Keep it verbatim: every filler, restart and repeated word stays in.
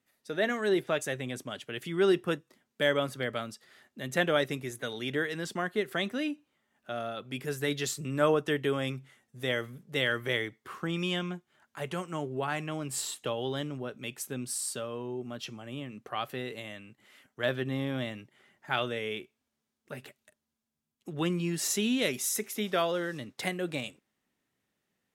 So they don't really flex, I think, as much. But if you really put bare bones to bare bones, Nintendo, I think, is the leader in this market, frankly, uh, because they just know what they're doing. They're they're very premium. I don't know why no one's stolen what makes them so much money and profit and revenue, and how they, like, when you see a sixty dollars Nintendo game